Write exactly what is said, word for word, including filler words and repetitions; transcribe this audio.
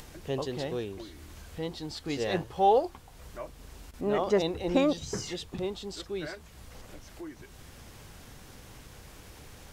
Pinch okay. and squeeze. Pinch and squeeze. Yeah. And pull? No. No, no just and, and pinch. You just, just pinch and just squeeze. Pinch and squeeze it.